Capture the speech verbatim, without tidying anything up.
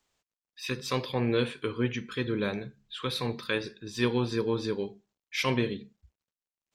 sept cent trente-neuf rue du Pré de l'Âne, soixante-treize, zéro zéro zéro, Chambéry